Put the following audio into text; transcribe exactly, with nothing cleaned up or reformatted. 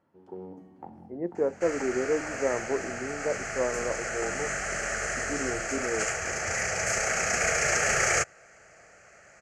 Inyito ya kabiri rero y'ijambo impinga isobanura umuntu ugiriye undi neza.